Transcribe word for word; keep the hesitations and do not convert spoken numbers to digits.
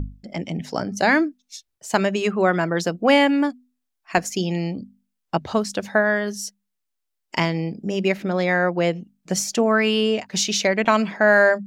an influencer. Some of you who are members of W I M have seen a post of hers and maybe are familiar with the story because she shared it on her